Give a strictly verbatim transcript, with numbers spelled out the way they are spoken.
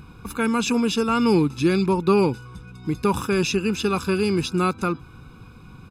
דווקא עם משהו משלנו, ג'ן בורדו, מתוך שירים של אחרים משנת